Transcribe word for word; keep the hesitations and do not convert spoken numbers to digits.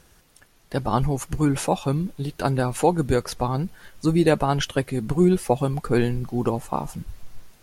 Der Bahnhof Brühl-Vochem liegt an der Vorgebirgsbahn sowie der Bahnstrecke Brühl-Vochem–Köln-Godorf Hafen.